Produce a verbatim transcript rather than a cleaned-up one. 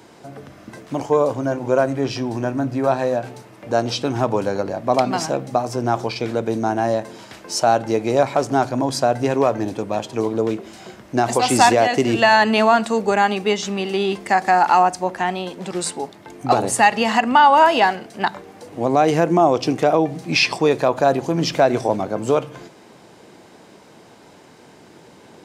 من خۆ هونەرگۆرانی بێژی و هونەرمەندی وا هەیە دانیشتن هەبوو لەگەڵیا بەڵام ئێستا بەعزە ناخۆشیێک لە بینمانایە ساردیەگەیە حەز ناکەمە و ساردی هەروە بمێنێتەوە باشترە وەک لەوەی ناخۆشی زیاتری لە نێوان تۆ گۆرانی بێژی میلی کاکە ئاواتبۆکانی دروست بوو ئەو ساردیە هەرماوە یان نا وەڵی هەرماوە چونکە ئەو ئیشی خۆیە کاوکاری خۆی منش کاری خۆمەکەم زۆر